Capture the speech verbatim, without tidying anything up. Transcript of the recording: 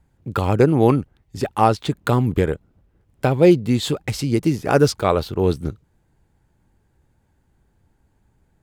Garden ووٚن ز از چھ کم برٕ توے دی سہ اسہ ییٚتہ زیٛادٕ کالس روزنہٕ۔